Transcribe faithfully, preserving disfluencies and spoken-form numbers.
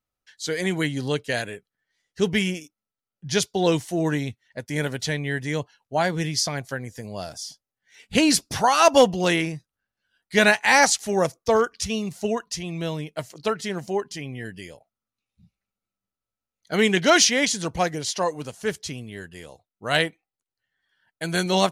So any way you look at it, he'll be just below forty at the end of a ten-year deal. Why would he sign for anything less? He's probably going to ask for a thirteen, fourteen million, a thirteen or fourteen year deal. I mean, negotiations are probably going to start with a fifteen year deal, right? And then they'll have